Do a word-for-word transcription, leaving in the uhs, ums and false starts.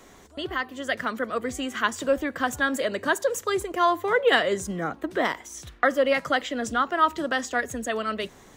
Any packages that come from overseas has to go through customs, and the customs place in California is not the best. Our Zodiac collection has not been off to the best start since I went on vacation.